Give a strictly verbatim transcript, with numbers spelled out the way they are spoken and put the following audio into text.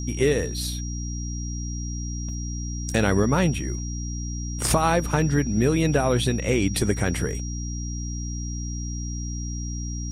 He is. And I remind you, five hundred million dollars in aid to the country.